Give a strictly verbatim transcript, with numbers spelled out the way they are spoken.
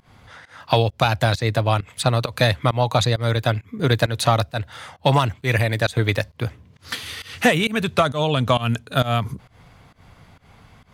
avopäätään siitä, vaan sanoit, että okei, mä mokasin ja mä yritän, yritän nyt saada tämän oman virheeni tässä hyvitettyä. Hei, ihmetyttääkö ollenkaan äh,